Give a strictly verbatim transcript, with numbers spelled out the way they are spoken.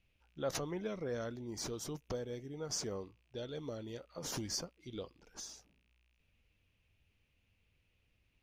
La familia real inició su peregrinación de Alemania a Suiza y Londres.